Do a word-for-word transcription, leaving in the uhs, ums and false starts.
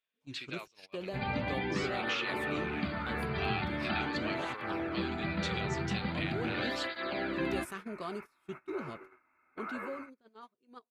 Die Schriftsteller, die Doktor Schäffling, obwohl ich mit der Sachen gar nichts zu tun habe und die Wohnung danach immer